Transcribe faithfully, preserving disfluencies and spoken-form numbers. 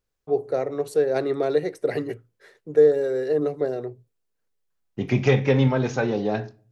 buscar, no sé, animales extraños de, en los médanos. ¿Y qué, qué, qué animales hay allá?